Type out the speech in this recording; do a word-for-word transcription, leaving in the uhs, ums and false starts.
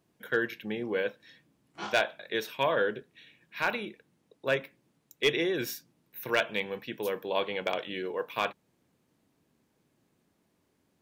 encouraged me with that is hard. How do you, like, it is threatening when people are blogging about you or podcasting